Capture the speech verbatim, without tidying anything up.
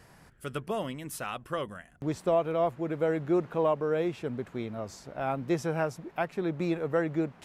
for the Boeing and Saab program. We started off with a very good collaboration between us, and this has actually been a very good